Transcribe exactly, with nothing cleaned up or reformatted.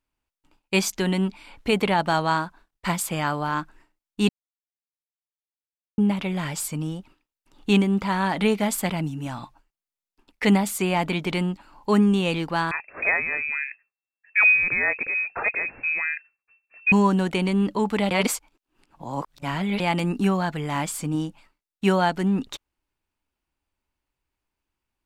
에스도는 베드라바와 바세아와 이나를 낳았으니 이는 다 레가 사람이며 그나스의 아들들은 온니엘과 무오노데는 오브라르스 옥야르야는 요압을 낳았으니 요압은